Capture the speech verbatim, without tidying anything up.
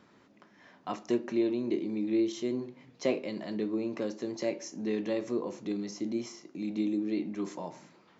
after clearing the immigration check and undergoing customs checks the driver of the Mercedes deliberately drove off